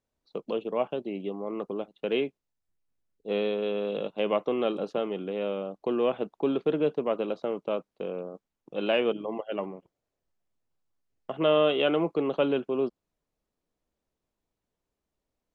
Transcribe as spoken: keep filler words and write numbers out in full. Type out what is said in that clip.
ستاشر واحد يجمعوا لنا كل واحد فريق. آه، هيبعتوا لنا الأسامي اللي هي كل واحد، كل فرقة تبعت الأسامي بتاعت آه، اللعيبة اللي هم هيلعبوا معاهم. احنا يعني ممكن نخلي الفلوس.